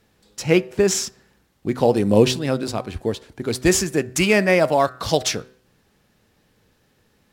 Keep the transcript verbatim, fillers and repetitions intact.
Take this, we call the emotionally healthy discipleship course, because this is the D N A of our culture.